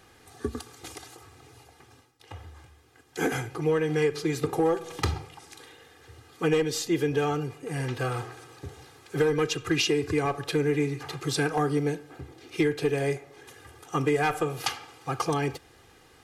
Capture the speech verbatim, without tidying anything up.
Good morning. May it please the court. My name is Stephen Dunn, and uh, I very much appreciate the opportunity to present argument here today on behalf of my client.